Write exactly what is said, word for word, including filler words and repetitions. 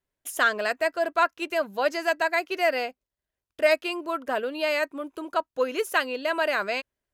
सांगलां तें करपाक कितें वजें जाता काय कितें रे? ट्रॅकिंग बूट घालून येयात म्हूण तुमकां पयलींच सांगिल्लें मरे हांवें.